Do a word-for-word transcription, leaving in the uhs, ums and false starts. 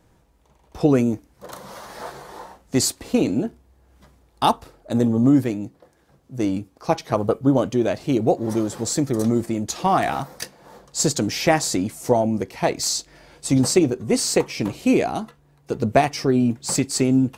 pulling this pin up and then removing the clutch cover, but we won't do that here. What we'll do is we'll simply remove the entire system chassis from the case. So you can see that this section here that the battery sits in